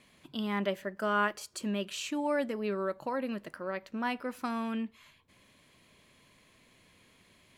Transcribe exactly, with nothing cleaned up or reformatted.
and I forgot to make sure that we were recording with the correct microphone.